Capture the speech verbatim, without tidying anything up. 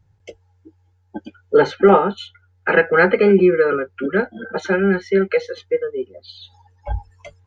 Les flors, arraconat aquell llibre de lectura, passaren a ser el que s'espera d'elles.